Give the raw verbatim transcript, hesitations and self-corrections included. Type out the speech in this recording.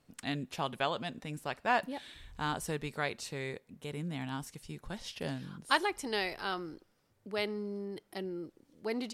and child development and things like that. Yep. Uh, so it'd be great to get in there and ask a few questions. I'd like to know um, when and when did